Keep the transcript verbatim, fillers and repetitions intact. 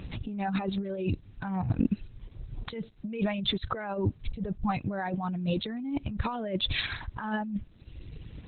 you know, has really um, just made my interest grow to the point where I want to major in it in college. Um,